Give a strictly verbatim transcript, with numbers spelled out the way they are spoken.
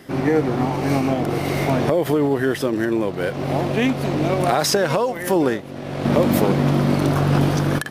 Good or not, we don't know. Hopefully we'll hear something here in a little bit. Don't jinx it, no. I said hopefully. Hopefully.